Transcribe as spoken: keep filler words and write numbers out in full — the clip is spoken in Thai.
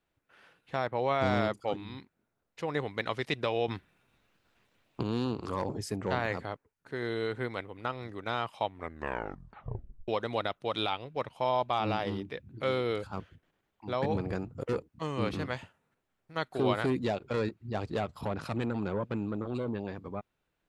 ใช่เพราะว่าอืมผมช่วงนี้ผมเป็นออฟฟิศซินโดรมอืมอ๋อออฟฟิศซินโดรใช่มครับครับคือคือเหมือนผมนั่งอยู่หน้าคอมนานๆปวดไปหมดอะปวดหลังปวดคอบ่าไหล่อืมอืมอืเออมครับผมแล้วเป็นเหมือนกันเออเอออืมอืมใช่ไหมน่ากลัวนะคือคืออยากเอออยากอยากขอคำแนะนำหน่อยว่ามันมันต้องเริ่มยังไงแบบว่า